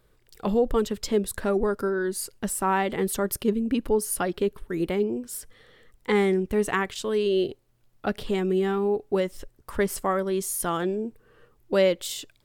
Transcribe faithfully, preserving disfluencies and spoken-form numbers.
a whole bunch of Tim's co-workers aside and starts giving people psychic readings. And there's actually a cameo with Chris Farley's son, which